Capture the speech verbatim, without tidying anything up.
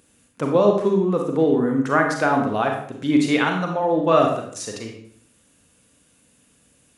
The whirlpool of the ballroom drags down the life, the beauty and the moral worth of the city.